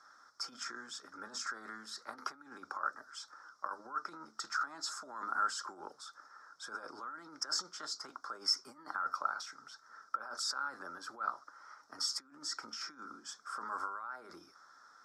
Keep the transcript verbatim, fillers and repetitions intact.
Teachers, administrators, and community partners are working to transform our schools so that learning doesn't just take place in our classrooms, but outside them as well, and students can choose from a variety